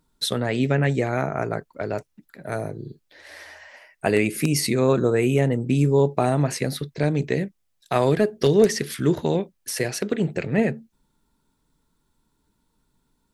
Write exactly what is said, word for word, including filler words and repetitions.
personas iban allá a la- a la- al, al edificio, lo veían en vivo, pam, hacían sus trámites. Ahora todo ese flujo se hace por internet.